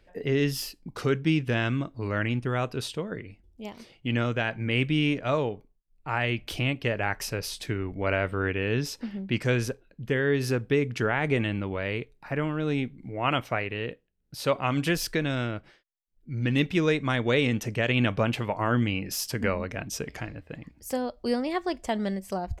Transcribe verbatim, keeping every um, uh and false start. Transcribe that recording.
is could be them learning throughout the story. Yeah. You know, that maybe, oh, I can't get access to whatever it is mm-hmm. because there is a big dragon in the way. I don't really want to fight it. So I'm just going to manipulate my way into getting a bunch of armies to go mm-hmm. against it, kind of thing. So we only have like ten minutes left.